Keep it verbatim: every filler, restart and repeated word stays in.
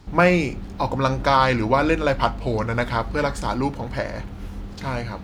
ไม่ออกกำลังกายหรือว่าเล่นอะไรผัดโผนนะครับเพื่อรักษารูปของแผลใช่ครับ